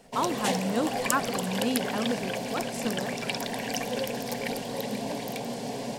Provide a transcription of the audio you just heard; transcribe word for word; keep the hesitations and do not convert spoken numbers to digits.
I'll have no capital made out of it whatsoever.